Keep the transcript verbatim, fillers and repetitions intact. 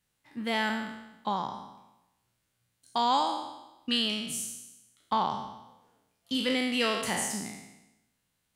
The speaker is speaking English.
them all. All means all, even in the Old Testament.